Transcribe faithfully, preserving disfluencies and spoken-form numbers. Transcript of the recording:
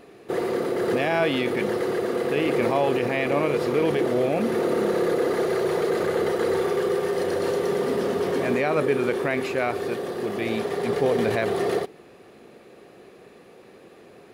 Now you can see, you can hold your hand on it, it's a little bit warm. And the other bit of the crankshaft that would be important to have